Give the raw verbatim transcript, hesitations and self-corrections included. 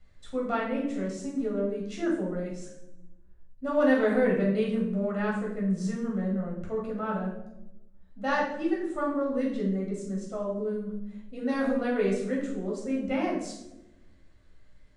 'Twere by nature a singularly cheerful race. No one ever heard of a native-born African Zimmerman or Torquemada. That even from religion they dismissed all gloom. In their hilarious rituals they danced.